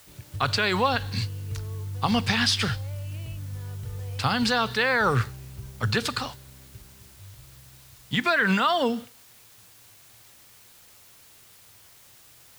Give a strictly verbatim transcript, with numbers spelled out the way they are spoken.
I'll tell you what, I'm a pastor. Times out there are difficult. You better know.